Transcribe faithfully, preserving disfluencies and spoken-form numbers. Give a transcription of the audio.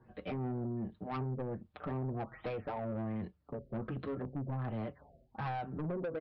and one of the growing up stays over and with more people that got it. Um, remember